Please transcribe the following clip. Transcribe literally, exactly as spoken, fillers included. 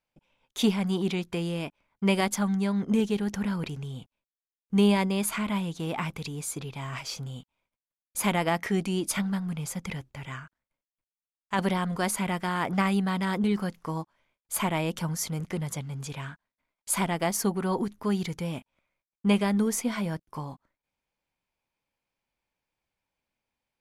기한이 이를 때에 내가 정녕 네게로 돌아오리니 네 아내 사라에게 아들이 있으리라 하시니 사라가 그 뒤 장막문에서 들었더라. 아브라함과 사라가 나이 많아 늙었고 사라의 경수는 끊어졌는지라 사라가 속으로 웃고 이르되 내가 노쇠하였고